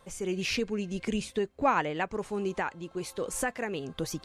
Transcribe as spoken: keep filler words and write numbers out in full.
Essere discepoli di Cristo è quale? La profondità di questo sacramento si